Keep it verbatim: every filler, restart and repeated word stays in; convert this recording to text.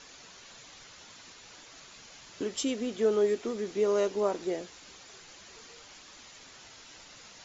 включи видео на ютубе белая гвардия